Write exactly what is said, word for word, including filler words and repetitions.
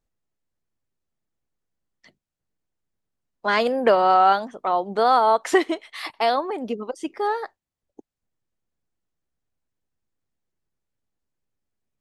Main dong, Roblox. Eh, kamu main game apa sih, Kak?